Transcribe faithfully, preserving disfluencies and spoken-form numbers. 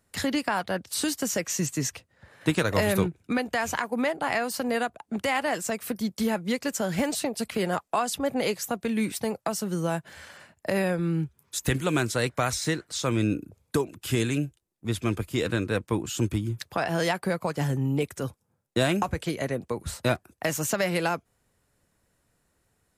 kritikere, der synes, det er sexistisk. Det kan jeg da godt forstå. Øhm, men deres argumenter er jo så netop, det er det altså ikke, fordi de har virkelig taget hensyn til kvinder, også med den ekstra belysning og så videre. Øhm, Stempler man sig ikke bare selv som en dum kælling, hvis man parkerer den der bås som pige? Prøv, havde jeg kørekort, jeg havde nægtet ja, ikke? at parkere i den bås. Ja. Altså, så vil jeg hellere